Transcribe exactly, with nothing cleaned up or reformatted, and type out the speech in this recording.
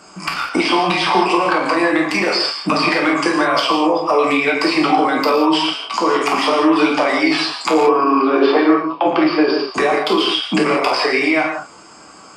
hizo un discurso, una campaña de mentiras. Básicamente amenazó a los migrantes indocumentados con expulsarlos del país por ser cómplices de actos de rapacería.